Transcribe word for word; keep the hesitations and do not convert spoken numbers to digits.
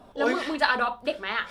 แล้วมึงมึงจะ adopt เด็กไหมอ่ะ